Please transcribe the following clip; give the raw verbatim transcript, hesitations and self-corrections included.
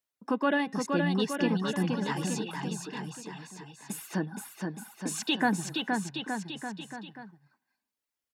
心得として身につけることに対し、その、その、指揮官、指揮官、指揮官、指揮官、